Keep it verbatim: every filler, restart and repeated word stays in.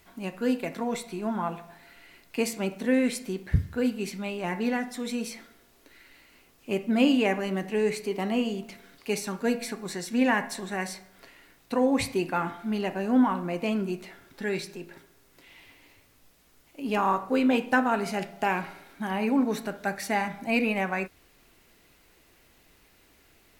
ja kõige troosti Jumal, kes meid trööstib kõigis meie viletsusis, et meie võime trööstida neid, kes on kõiksuguses viletsuses, troostiga, millega Jumal meid endid trööstib. Ja kui meid tavaliselt julgustatakse erinevaid